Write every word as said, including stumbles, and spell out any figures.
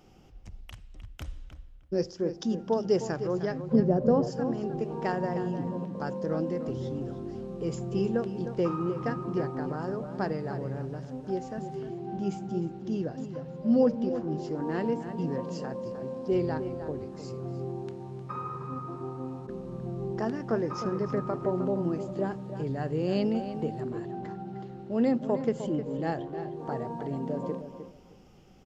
Nuestro equipo desarrolla cuidadosamente cada hilo, patrón de tejido, estilo y técnica de acabado para elaborar las piezas distintivas, multifuncionales y versátiles de la colección. Cada colección de Pepa Pombo muestra el A D N de la marca, un enfoque singular para prendas de